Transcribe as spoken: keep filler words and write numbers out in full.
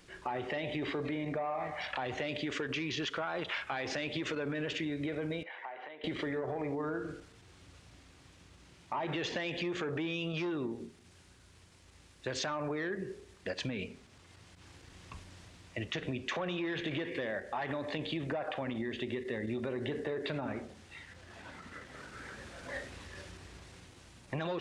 I thank you for being God. I thank you for Jesus Christ. I thank you for the ministry you've given me. I thank you for your holy word. I just thank you for being you. Does that sound weird? That's me. And it took me twenty years to get there. I don't think you've got twenty years to get there. You better get there tonight. And the most